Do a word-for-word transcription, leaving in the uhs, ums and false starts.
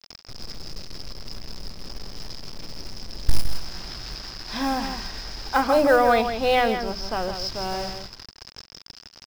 A hunger only hands will satisfy.